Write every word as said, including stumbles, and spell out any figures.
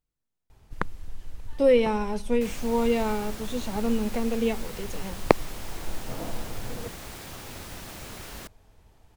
对呀，所以说呀，不是啥都能干得了的，咱。